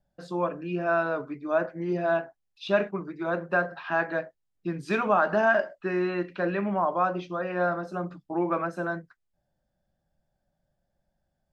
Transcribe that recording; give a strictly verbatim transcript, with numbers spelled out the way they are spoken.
صور ليها، فيديوهات ليها، تشاركوا الفيديوهات بتاعة الحاجة، تنزلوا بعدها تتكلموا مع بعض شوية مثلًا في خروجة مثلًا.